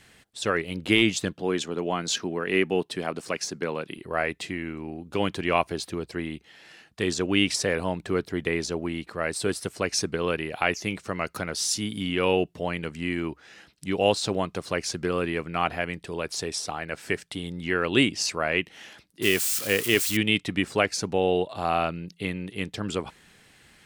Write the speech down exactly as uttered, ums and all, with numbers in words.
sorry, engaged employees were the ones who were able to have the flexibility, right, to go into the office two or three days a week, stay at home two or three days a week, right? So it's the flexibility. I think from a kind of C E O point of view, you also want the flexibility of not having to, let's say, sign a fifteen-year lease, right? If if you need to be flexible um, in in terms of